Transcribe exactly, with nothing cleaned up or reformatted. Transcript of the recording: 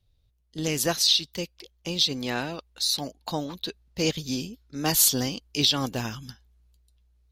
Les architectes-ingénieurs sont Comte, Perrier, Masselin et gendarmes.